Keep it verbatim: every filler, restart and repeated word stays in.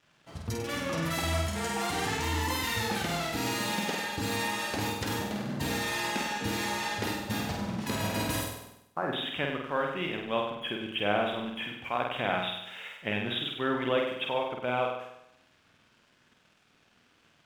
Hi, this is Ken McCarthy, and welcome to the Jazz on the Tube podcast. And this is where we like to talk about